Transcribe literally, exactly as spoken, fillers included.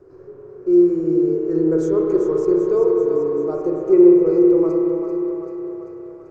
Y el inversor, que por cierto va a tener, tiene un proyecto más